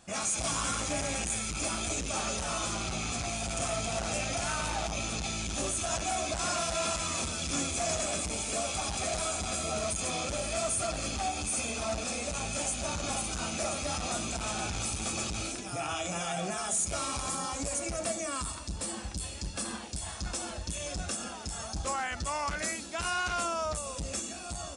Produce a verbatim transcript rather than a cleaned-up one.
Gaya en las calles niña. Todo en Molingao.